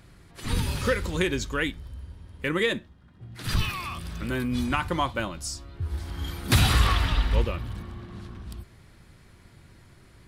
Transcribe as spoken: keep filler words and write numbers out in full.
Critical hit is great. Hit him again. And then knock him off balance. Well done.